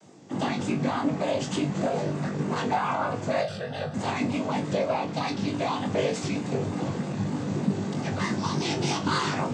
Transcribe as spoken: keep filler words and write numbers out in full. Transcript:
Thank you, Donna Best people. I know our impression, everything you went through, I thank you, Donna Best people.